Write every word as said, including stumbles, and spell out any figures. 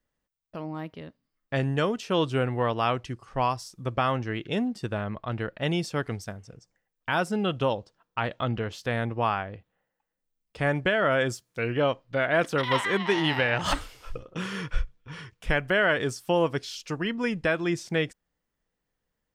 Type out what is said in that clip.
Don't like it. And no children were allowed to cross the boundary into them under any circumstances. As an adult, I understand why. Canberra is... There you go. The answer was in the email. Canberra is full of extremely deadly snakes.